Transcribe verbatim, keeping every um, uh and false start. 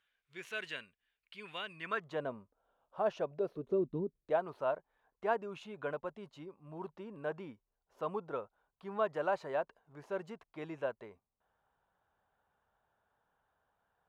विसर्जन किंवा निमज्जनम हा शब्द सुचवतो त्यानुसार त्या दिवशी गणपतीची मूर्ती नदी, समुद्र किंवा जलाशयात विसर्जित केली जाते.